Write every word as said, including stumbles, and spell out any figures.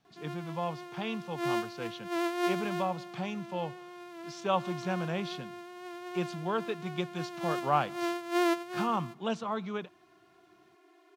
if it involves painful conversation, if it involves painful self-examination, it's worth it to get this part right. Come, let's argue it